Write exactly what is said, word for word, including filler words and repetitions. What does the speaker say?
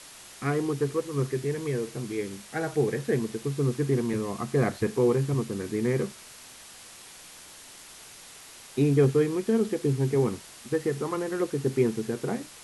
Hay muchas personas que tienen miedo también a la pobreza, hay muchas personas que tienen miedo a quedarse pobres, a no tener dinero. Y yo soy muchos de los que piensan que, bueno, de cierta manera lo que se piensa se atrae.